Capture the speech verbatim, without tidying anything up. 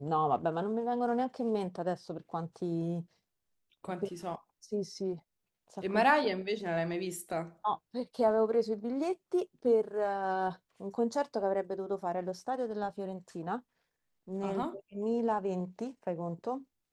No, vabbè, ma non mi vengono neanche in mente adesso per quanti... per- Quanti so? Sì, sì, un E sacco di... Mariah invece non l'hai mai vista? No, perché avevo preso i biglietti per eh, un concerto che avrebbe dovuto fare allo stadio della Fiorentina nel Ah, duemilaventi, fai conto?